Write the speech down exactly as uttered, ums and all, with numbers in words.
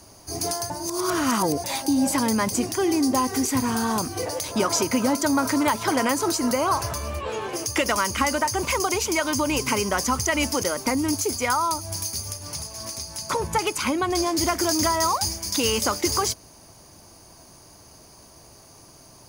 와우, 이상할 만치 끌린다 두 사람. 역시 그 열정만큼이나 현란한 솜씨인데요. 그동안 갈고 닦은 탬버린 실력을 보니 달인도 적잖이 뿌듯한 눈치죠. 콩짝이 잘 맞는 연주라 그런가요? 계속 듣고 싶...